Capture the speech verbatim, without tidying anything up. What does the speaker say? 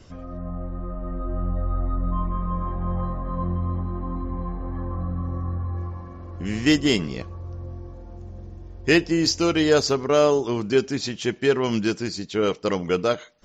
Введение. Эти истории я собрал в две тысячи первом — две тысячи втором годах